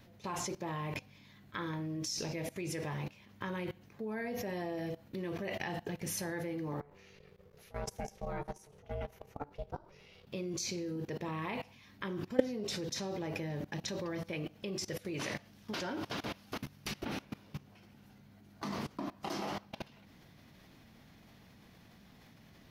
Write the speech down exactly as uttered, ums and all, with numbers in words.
plastic bag and like a freezer bag, and I pour the, you know, put it at like a serving, or for us there's four of us, so put it for four people, into the bag and put it into a tub, like a, a tub or a thing, into the freezer. Hold on.